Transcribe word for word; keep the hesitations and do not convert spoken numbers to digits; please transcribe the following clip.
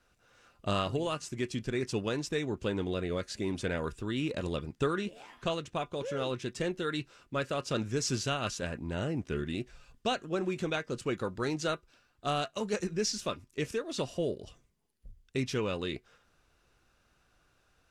Uh, whole lots to get to today. It's a Wednesday. We're playing the Millennial X Games in hour three at eleven thirty. Yeah. College Pop Culture Knowledge at ten thirty. My thoughts on This Is Us at nine thirty. But when we come back, let's wake our brains up. Uh, okay, this is fun. If there was a hole, H O L E,